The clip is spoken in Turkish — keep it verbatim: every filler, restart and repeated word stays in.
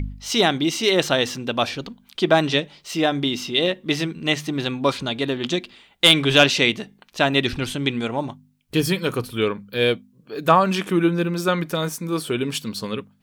C N B C E sayesinde başladım ki bence C N B C E bizim neslimizin başına gelebilecek en güzel şeydi. Sen ne düşünürsün bilmiyorum ama. Kesinlikle katılıyorum. Ee, daha önceki bölümlerimizden bir tanesinde de söylemiştim sanırım.